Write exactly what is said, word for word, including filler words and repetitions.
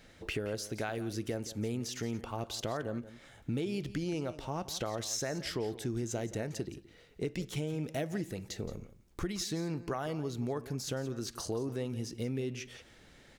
Purist, the guy who's against mainstream pop stardom, made being a pop star central to his identity. It became everything to him. Pretty soon, Brian was more concerned with his clothing, his image,